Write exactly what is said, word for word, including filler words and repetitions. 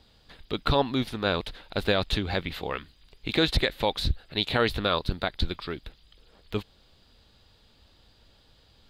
but can't move them out as they are too heavy for him. He goes to get Fox, and he carries them out and back to the group. The